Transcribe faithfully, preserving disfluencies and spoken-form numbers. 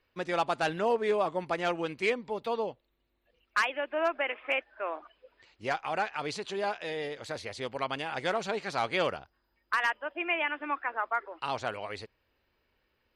metido la pata al novio, ha acompañado el buen tiempo, todo. Ha ido todo perfecto. Y ahora habéis hecho ya, eh, o sea, si ha sido por la mañana, ¿a qué hora os habéis casado? ¿A qué hora? A las doce y media nos hemos casado, Paco. Ah, o sea, luego habéis hecho